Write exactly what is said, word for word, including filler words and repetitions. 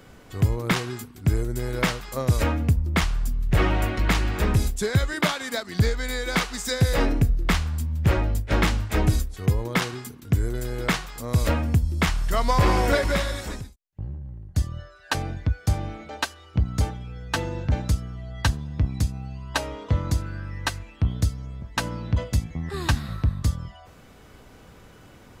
Going it, living it up, uh. To everybody that be living it up, we say. So I'm living it up, uh. Come on, baby.